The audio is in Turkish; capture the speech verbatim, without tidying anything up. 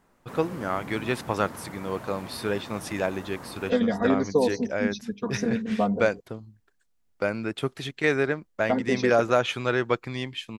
Bakalım ya, göreceğiz pazartesi günü, bakalım süreç nasıl ilerleyecek, süreç Öyle nasıl devam hayırlısı edecek. olsun sizin Evet. için de çok sevindim ben de. Ben tamam. Ben de çok teşekkür ederim. Ben Ben gideyim teşekkür biraz ederim. daha şunlara bir bakınayım. Şun